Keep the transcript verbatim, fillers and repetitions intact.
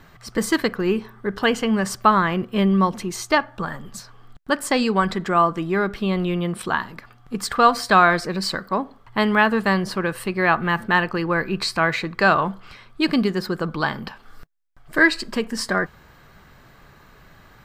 specifically replacing the spine in multi-step blends. Let's say you want to draw the European Union flag. It's twelve stars in a circle, and rather than sort of figure out mathematically where each star should go, you can do this with a blend. First, take the star